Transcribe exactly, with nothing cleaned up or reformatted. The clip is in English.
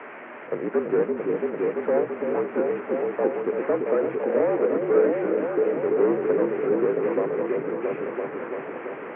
And even get, get, get soft voices out of sometimes all the inspiration, the world cannot trigger the